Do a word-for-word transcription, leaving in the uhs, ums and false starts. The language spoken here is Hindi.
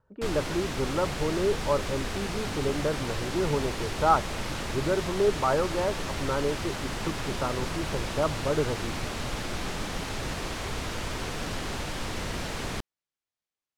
की लकड़ी दुर्लभ होने और एलपीजी सिलेंडर महंगे होने के साथ विदर्भ में बायोगैस अपनाने के इच्छुक किसानों की संख्या बढ़ रही है।